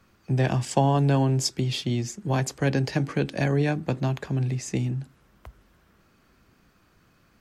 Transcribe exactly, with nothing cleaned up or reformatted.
There are four known species, widespread in temperate area but not commonly seen.